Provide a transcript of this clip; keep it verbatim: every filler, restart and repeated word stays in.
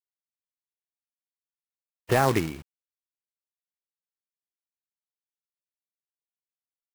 Dowdy.